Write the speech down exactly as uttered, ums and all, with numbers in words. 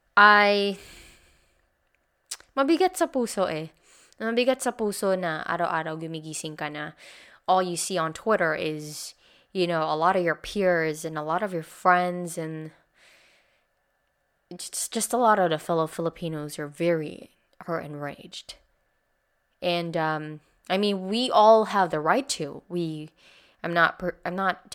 ay mabigat sa puso eh. Mabigat sa puso na araw-araw gumigising ka na all you see on Twitter is, you know, a lot of your peers and a lot of your friends and just, just a lot of the fellow Filipinos are very are enraged. And um I mean, we all have the right to. We I'm not I'm not